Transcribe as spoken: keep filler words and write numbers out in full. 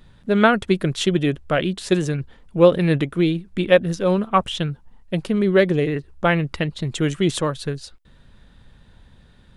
The amount to be contributed by each citizen will in a degree be at his own option and can be regulated by an attention to his resources.